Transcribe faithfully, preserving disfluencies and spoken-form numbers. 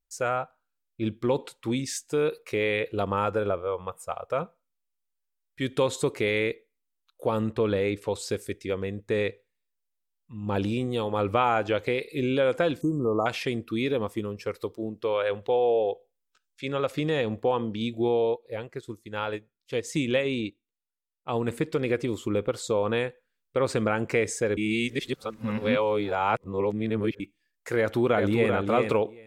il plot twist che la madre l'aveva ammazzata, piuttosto che quanto lei fosse effettivamente maligna o malvagia, che in realtà il film lo lascia intuire, ma fino a un certo punto è un po'... fino alla fine è un po' ambiguo, e anche sul finale, cioè sì, lei ha un effetto negativo sulle persone, però sembra anche essere mm-hmm. creatura aliena, tra l'altro